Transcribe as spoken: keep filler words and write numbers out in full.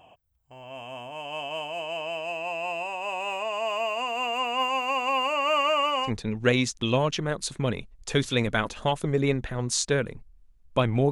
Raised large amounts of money, totaling about half a million pounds sterling, by Morgan